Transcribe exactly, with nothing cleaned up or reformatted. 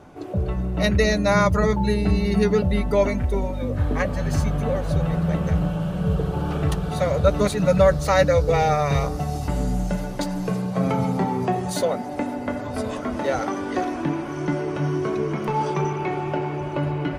And then uh, probably he will be going to Angeles City or something like that. So that was in the north side of uh, uh, Son. Yeah, yeah.